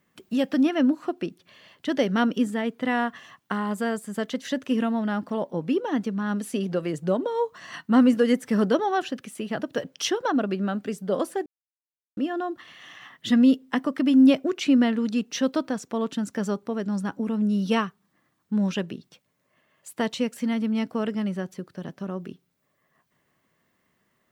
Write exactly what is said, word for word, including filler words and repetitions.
Ja to neviem uchopiť. Čo to je? Mám ísť zajtra a zase začať všetkých Rómov naokolo objímať? Mám si ich doviesť domov? Mám ísť do detského domova? Všetky si ich adoptovať? Čo mám robiť? Mám prísť do osady? Mionom? Že my ako keby neučíme ľudí, čo to tá spoločenská zodpovednosť na úrovni ja môže byť. Stačí, ak si nájdem nejakú organizáciu, ktorá to robí.